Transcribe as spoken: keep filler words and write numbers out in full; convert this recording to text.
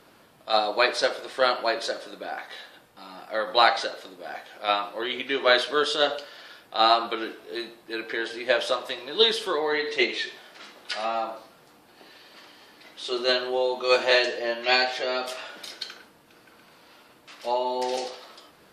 uh, white set for the front, white set for the back, uh, or black set for the back. Um, or you can do it vice versa, um, but it, it, it appears that you have something, at least for orientation. Um, so then we'll go ahead and match up all